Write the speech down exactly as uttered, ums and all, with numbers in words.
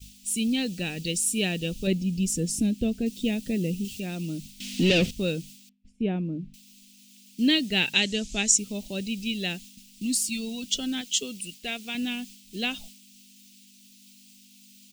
si nye ga ɖe sia ɖe ƒe ɖiɖi sesẽtɔ kekeake le xixea me le ƒe sia me. Ne ga aɖe ƒe asixɔxɔ ɖiɖi la, nu siwo wotsɔna tso duta vana la